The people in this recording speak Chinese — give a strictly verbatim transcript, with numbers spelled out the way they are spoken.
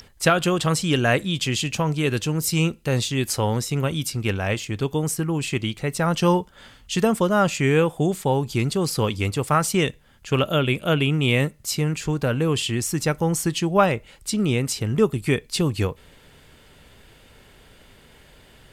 加州长期以来一直是创业的中心，但是从新冠疫情以来，许多公司陆续离开加州。史丹佛大学胡佛研究所研究发现，除了二零二零年迁出的六十四家公司之外，今年前六个月就有